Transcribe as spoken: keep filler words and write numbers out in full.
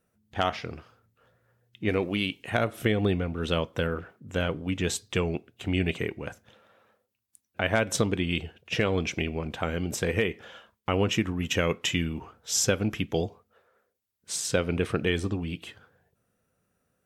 passion. You know, we have family members out there that we just don't communicate with. I had somebody challenge me one time and say, hey, I want you to reach out to seven people, seven different days of the week,